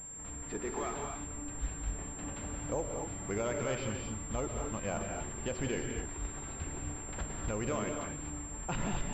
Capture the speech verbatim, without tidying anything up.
C'était quoi? Oh, we got activation. Nope, not yet. Yes, we do. No, we don't.